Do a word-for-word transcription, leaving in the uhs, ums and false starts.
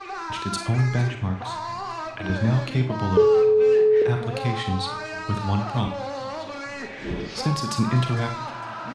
its own benchmarks and is now capable of applications with one prompt. Since it's an interactive